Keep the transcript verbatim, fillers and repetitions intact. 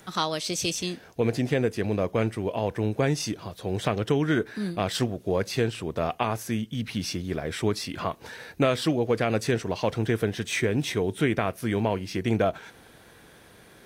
好，我是谢欣。我们今天的节目呢，关注澳中关系哈。从上个周日，嗯啊，十五国签署的 R C E P 协议来说起哈。那十五个国家呢签署了号称这份是全球最大自由贸易协定的